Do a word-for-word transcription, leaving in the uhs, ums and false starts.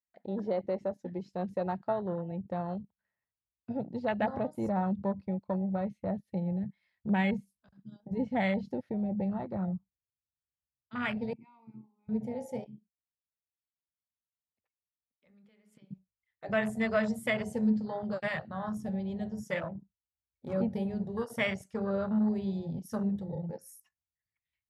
injeta essa substância na coluna, então já dá para Nossa. tirar um pouquinho como vai ser a cena, mas de resto o filme é bem legal. Ai, que legal, eu me interessei. Eu me interessei. Agora, esse negócio de série ser muito longa, né? Nossa, menina do céu. Eu E tenho duas séries que eu amo e são muito longas.